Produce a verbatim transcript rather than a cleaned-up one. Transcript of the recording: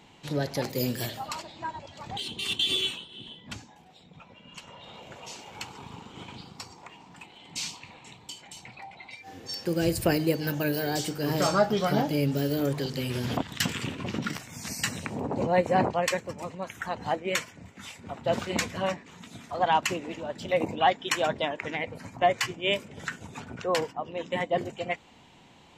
उसके बाद चलते हैं घर। तो गाइस फाइनली अपना बर्गर आ चुका है, खाते हैं बर्गर और चलते हैं घर। तो गाइस यार बर्गर तो बहुत मस्त था, खा लिए, अब चलते हैं घर। अगर आपको वीडियो अच्छी लगी तो लाइक कीजिए और चैनल पे नए तो सब्सक्राइब कीजिए। तो अब मिलते हैं जल्दी के नेक्स्ट